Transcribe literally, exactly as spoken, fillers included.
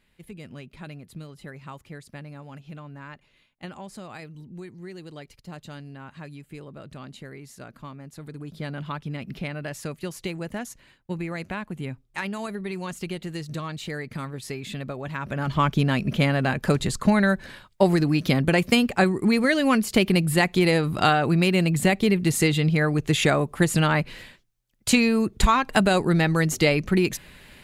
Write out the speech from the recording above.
significantly cutting its military health care spending. I want to hit on that. And also, I w- really would like to touch on uh, how you feel about Don Cherry's uh, comments over the weekend on Hockey Night in Canada. So if you'll stay with us, we'll be right back with you. I know everybody wants to get to this Don Cherry conversation about what happened on Hockey Night in Canada, Coach's Corner over the weekend. But I think I, we really wanted to take an executive, uh, we made an executive decision here with the show, Chris and I, to talk about Remembrance Day. Pretty